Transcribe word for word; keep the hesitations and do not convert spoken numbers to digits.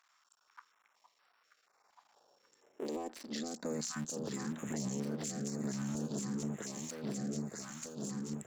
двадцать шестое сентября владимир